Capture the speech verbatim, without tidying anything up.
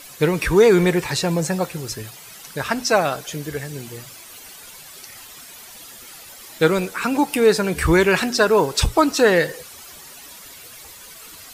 여러분, 교회의 의미를 다시 한번 생각해 보세요. 한자 준비를 했는데요. 여러분, 한국교회에서는 교회를 한자로 첫 번째